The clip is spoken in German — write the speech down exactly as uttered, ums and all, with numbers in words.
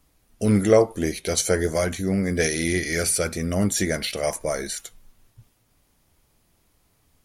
Unglaublich, dass Vergewaltigung in der Ehe erst seit den Neunzigern strafbar ist.